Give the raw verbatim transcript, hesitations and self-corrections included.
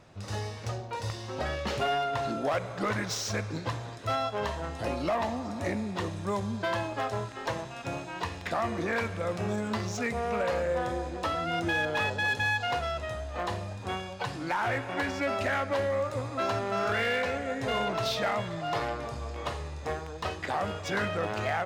What good is sitting alone in the room? Come hear the music play. Yeah. Life is a cabaret, oh chum. Come to the cabaret.